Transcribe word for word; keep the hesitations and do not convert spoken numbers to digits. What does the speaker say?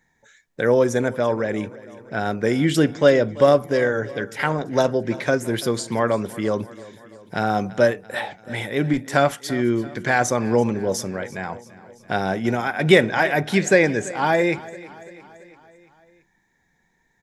They're always N F L ready. Um, they usually play above their, their talent level because they're so smart on the field. Um, but, man, it would be tough to to pass on Roman Wilson right now. Uh, you know, again, I, I keep saying this. I